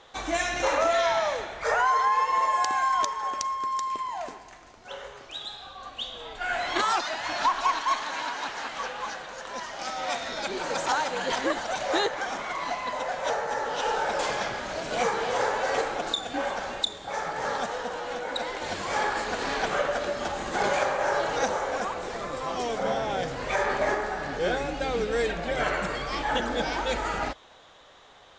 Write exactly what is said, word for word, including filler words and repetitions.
Yeah, I thought I was ready to jump.